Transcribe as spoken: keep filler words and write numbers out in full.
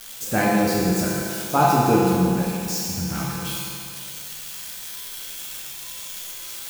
Diagnosis, et cetera. Lots of good clinical benefits in compound.